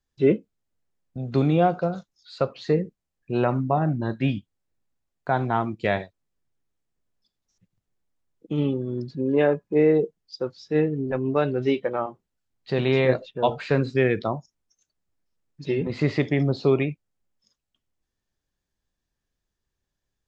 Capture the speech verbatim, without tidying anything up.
जी। दुनिया का सबसे लंबा नदी का नाम क्या है? हम्म दुनिया के सबसे लंबा नदी का नाम। चलिए अच्छा अच्छा। ऑप्शंस दे देता हूँ। जी। मिसिसिपी, मसूरी,